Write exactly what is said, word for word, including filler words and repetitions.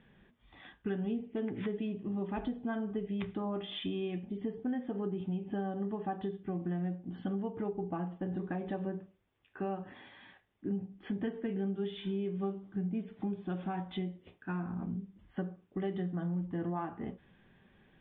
plănuiți de vi- vă faceți planul de viitor și vi se spune să vă odihniți, să nu vă faceți probleme, să nu vă preocupați, pentru că aici văd că sunteți pe gânduri și vă gândiți cum să faceți ca să culegeți mai multe roade.